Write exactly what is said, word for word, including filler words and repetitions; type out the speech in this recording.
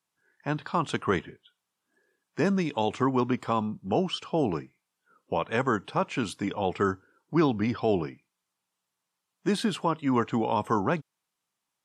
and consecrate it. Then the altar will become most holy. Whatever touches the altar will be holy. This is what you are to offer regularly.